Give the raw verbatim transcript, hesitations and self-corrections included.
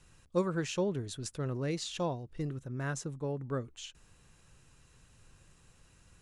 Over her shoulders was thrown a lace shawl pinned with a massive gold brooch.